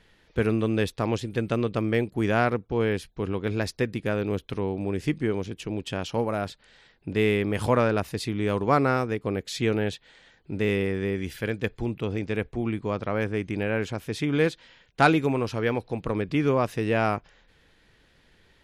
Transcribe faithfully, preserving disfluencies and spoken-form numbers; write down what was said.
pero en donde estamos intentando también cuidar pues, pues lo que es la estética de nuestro municipio. Hemos hecho muchas obras de mejora de la accesibilidad urbana, de conexiones de, de diferentes puntos de interés público a través de itinerarios accesibles, tal y como nos habíamos comprometido hace ya